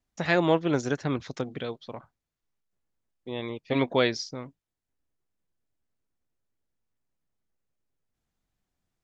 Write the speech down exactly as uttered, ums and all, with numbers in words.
أحسن حاجة مارفل نزلتها من فترة كبيرة أوي بصراحة. يعني فيلم كويس.